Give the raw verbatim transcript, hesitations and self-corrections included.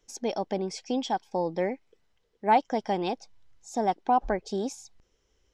by opening Screenshot folder, right-click on it, select Properties,